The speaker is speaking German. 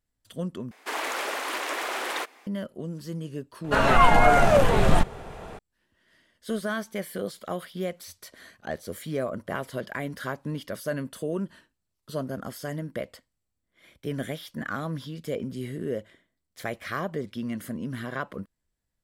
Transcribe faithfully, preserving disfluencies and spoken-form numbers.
rund um eine unsinnige Kur. So saß der Fürst auch jetzt, als Sophia und Berthold eintraten, nicht auf seinem Thron, sondern auf seinem Bett. Den rechten Arm hielt er in die Höhe, zwei Kabel gingen von ihm herab und